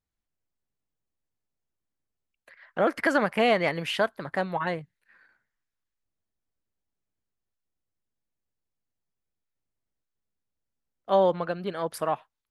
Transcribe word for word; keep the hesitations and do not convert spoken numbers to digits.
انا قلت كذا مكان، يعني مش شرط مكان معين. اه هما جامدين اوي بصراحة.